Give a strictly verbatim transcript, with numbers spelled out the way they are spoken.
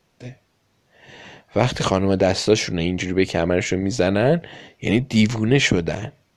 وقتی خانوما دستاشون رو اینجوری به کمرشون میزنن یعنی دیوونه شدن.